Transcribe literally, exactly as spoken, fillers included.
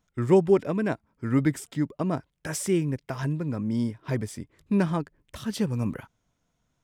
Robot ꯑꯃꯅ Rubik's cube ꯑꯃ ꯇꯁꯦꯡꯅ ꯇꯥꯍꯟꯕ ꯉꯝꯃꯤ ꯍꯥꯏꯕꯁꯤ ꯅꯍꯥꯛ ꯊꯥꯖꯕ ꯉꯝꯕ꯭ꯔꯥ?